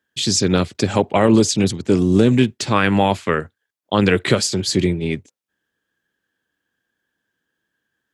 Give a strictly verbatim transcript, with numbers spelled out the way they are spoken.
gracious enough to help our listeners with a limited time offer on their custom suiting needs.